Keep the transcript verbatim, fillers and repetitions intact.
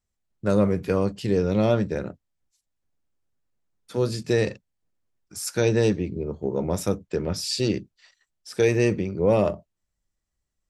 眺めて、あ、綺麗だな、みたいな。総じて、スカイダイビングの方が勝ってますし、スカイダイビングは、